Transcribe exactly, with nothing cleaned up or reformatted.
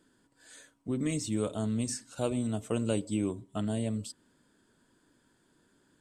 We miss you and miss having a friend like you, and I am sorry.